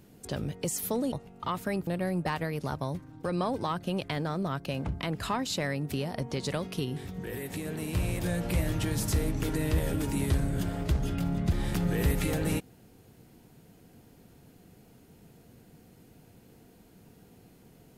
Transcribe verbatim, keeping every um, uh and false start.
is fully offering monitoring battery level, remote locking and unlocking, and car sharing via a digital key. But if you leave again, just take me there with you. But if you leave